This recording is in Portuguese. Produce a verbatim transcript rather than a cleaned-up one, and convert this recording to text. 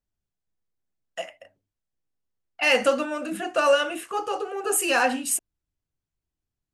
É, todo mundo enfrentou a lama e ficou todo mundo assim. A gente